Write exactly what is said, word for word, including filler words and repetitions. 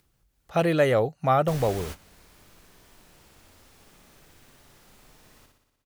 फारिलाइआव मा दंबावो?